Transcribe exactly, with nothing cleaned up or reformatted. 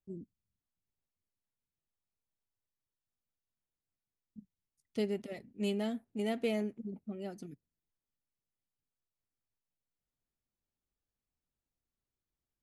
嗯，对对对，你呢？你那边你朋友怎么？